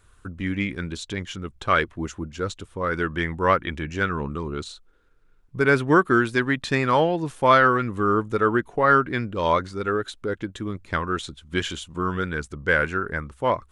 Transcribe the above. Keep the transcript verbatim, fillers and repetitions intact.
beauty and distinction of type which would justify their being brought into general notice, but as workers they retain all the fire and verve that are required in dogs that are expected to encounter such vicious vermin as the badger and the fox.